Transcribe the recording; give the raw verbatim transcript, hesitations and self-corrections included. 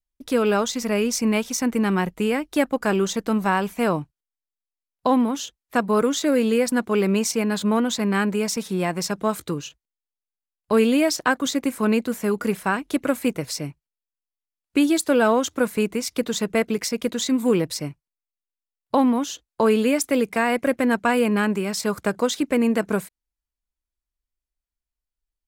και ο λαός Ισραήλ συνέχισαν την αμαρτία και αποκαλούσε τον Βαάλ Θεό. Όμως, θα μπορούσε ο Ηλίας να πολεμήσει ένας μόνος ενάντια σε χιλιάδες από αυτούς. Ο Ηλίας άκουσε τη φωνή του Θεού κρυφά και προφήτευσε. Πήγε στο λαό ως προφήτης και τους επέπληξε και τους συμβούλεψε. Όμως, ο Ηλίας τελικά έπρεπε να πάει ενάντια σε οκτακόσιους πενήντα προφήτες.